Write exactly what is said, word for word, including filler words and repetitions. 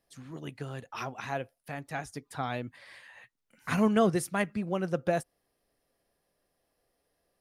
It's really good. I had a fantastic time. I don't know. This might be one of the best